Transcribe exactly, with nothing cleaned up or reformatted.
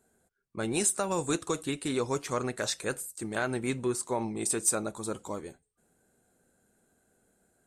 Мені стало видко тільки його чорний кашкет з тьмяним відблиском місяця на козиркові.